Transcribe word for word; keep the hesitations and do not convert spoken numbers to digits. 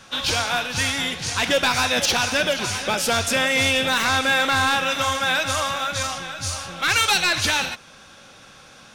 کردی اگه بغلت کرده بگو وسط این همه مردم دنیا منو بغل کرد.